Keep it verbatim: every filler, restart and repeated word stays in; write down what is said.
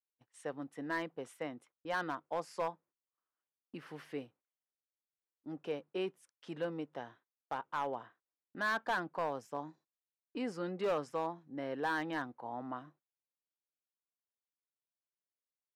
seventy-nine percent ya na ọsọ ifufe nke eight kilometers per hour. N'aka nke ọzọ, izu ndị ọzọ na-ele anya nke ọma.